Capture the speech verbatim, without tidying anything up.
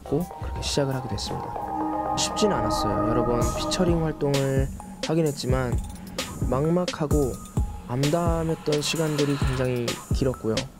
고 그렇게 시작을 하게 됐습니다. 쉽지는 않았어요. 여러 번 피처링 활동을 하긴 했지만 막막하고 암담했던 시간들이 굉장히 길었고요.